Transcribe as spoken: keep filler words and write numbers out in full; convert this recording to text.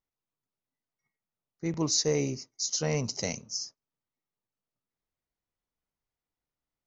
People say strange things.